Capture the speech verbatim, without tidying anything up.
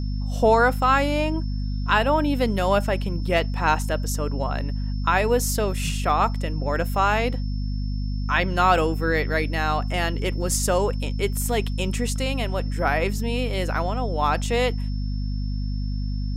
horrifying. I don't even know if I can get past episode one. I was so shocked and mortified. I'm not over it right now, and it was so, it's like interesting, and what drives me is I want to watch it